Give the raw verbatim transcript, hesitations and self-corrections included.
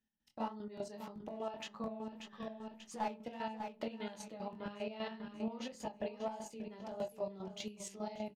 pánom Jozefom Poláčkom zajtra trinásteho mája môže sa prihlásiť na telefónnom čísle